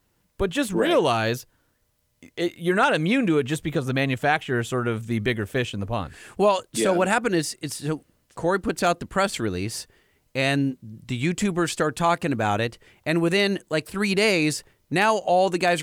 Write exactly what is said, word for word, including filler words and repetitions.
But just right. realize it, you're not immune to it just because the manufacturer is sort of the bigger fish in the pond. Well, yeah. so what happened is it's so Corey puts out the press release, and the YouTubers start talking about it, and within like three days, now all the guys